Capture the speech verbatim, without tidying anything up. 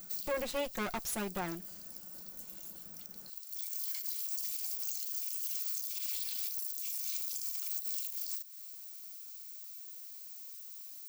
Turn the shaker upside down.